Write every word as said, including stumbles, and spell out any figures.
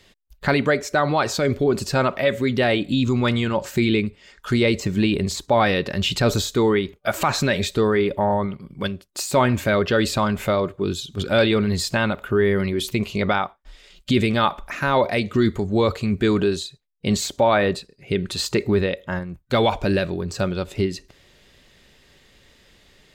Callie breaks down why it's so important to turn up every day, even when you're not feeling creatively inspired. And she tells a story, a fascinating story on when Seinfeld, Jerry Seinfeld was, was early on in his stand-up career and he was thinking about giving up, how a group of working builders inspired him to stick with it and go up a level in terms of his